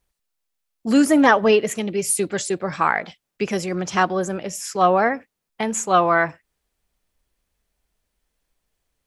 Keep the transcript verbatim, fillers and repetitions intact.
losing that weight is going to be super, super hard because your metabolism is slower and slower